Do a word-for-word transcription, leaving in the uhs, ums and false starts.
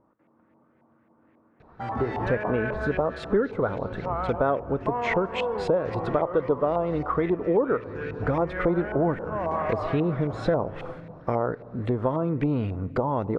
The technique is about spirituality. It's about what the church says. It's about the divine and created order. God's created order as He Himself, our divine being, God, the